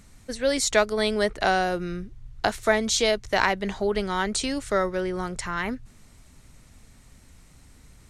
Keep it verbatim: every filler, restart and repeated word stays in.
was really struggling with um, a friendship that I've been holding on to for a really long time.